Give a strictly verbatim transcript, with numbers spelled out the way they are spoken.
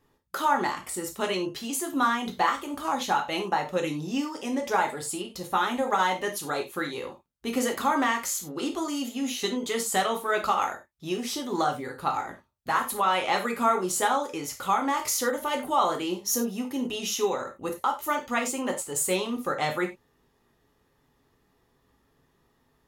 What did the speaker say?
CarMax is putting peace of mind back in car shopping by putting you in the driver's seat to find a ride that's right for you. Because at CarMax, we believe you shouldn't just settle for a car. You should love your car. That's why every car we sell is CarMax certified quality, so you can be sure, with upfront pricing that's the same for every